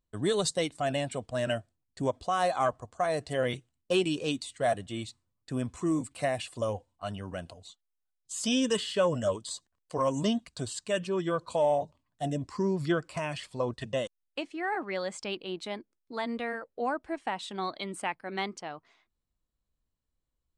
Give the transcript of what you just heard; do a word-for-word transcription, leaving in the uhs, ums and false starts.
the Real Estate Financial Planner, to apply our proprietary eighty-eight strategies to improve cash flow on your rentals. See the show notes for a link to schedule your call and improve your cash flow today. If you're a real estate agent, lender, or professional in Sacramento,